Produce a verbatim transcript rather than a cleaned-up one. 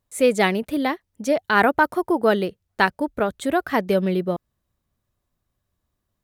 ସେ ଜାଣିଥିଲା ଯେ ଆରପାଖକୁ ଗଲେ ତାକୁ ପ୍ରଚୁର ଖାଦ୍ୟ ମିଳିବ ।